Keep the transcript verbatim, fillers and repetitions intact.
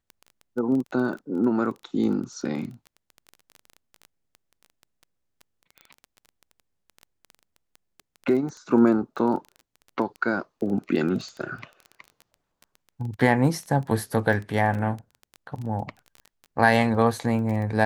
Pregunta número quince. ¿Qué instrumento toca un pianista? Un pianista pues toca el piano, como Ryan Gosling en la